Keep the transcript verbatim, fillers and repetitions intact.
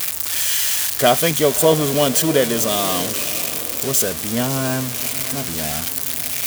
Cause I think your closest one to that is um, what's that? Beyond, not Beyond.